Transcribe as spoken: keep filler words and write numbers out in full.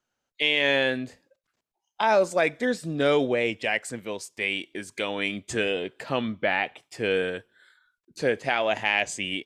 And I was like, there's no way Jacksonville State is going to come back to to Tallahassee